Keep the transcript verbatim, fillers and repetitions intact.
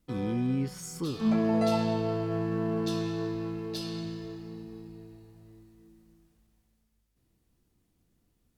一色。